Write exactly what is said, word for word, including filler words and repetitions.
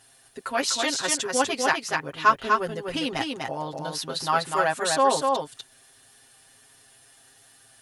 The question, the question as to as what, to exactly what exactly would happen, happen when the P MET baldness was now forever solved. solved.